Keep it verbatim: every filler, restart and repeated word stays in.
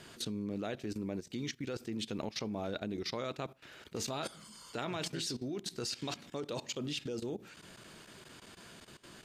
zum Leidwesen meines Gegenspielers, den ich dann auch schon mal eine gescheuert habe. Das war damals nicht so gut, das macht man heute auch schon nicht mehr so.